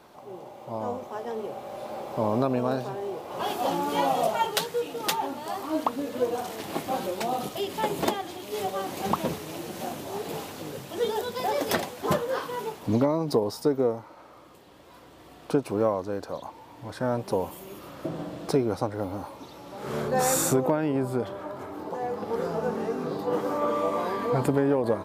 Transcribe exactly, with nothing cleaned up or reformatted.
哦，好像有。哦，那没关系。哎，这样子太多是不可能。哎，看一下这个计划。不是，就在这里。我们刚刚走是这个最主要的这一条，我现在走这个上去看看。石棺遗址。那这边右转。